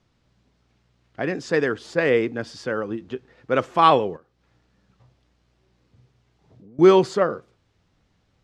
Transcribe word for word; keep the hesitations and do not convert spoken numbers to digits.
I didn't say they're saved necessarily, but a follower will serve.